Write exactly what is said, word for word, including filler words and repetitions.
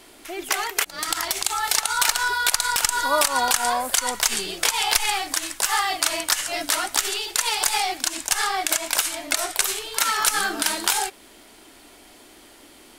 ओ सती